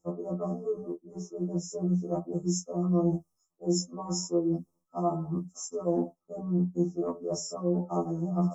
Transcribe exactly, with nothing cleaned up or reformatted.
Pakistan is mostly um, still in Ethiopia, so hallelujah.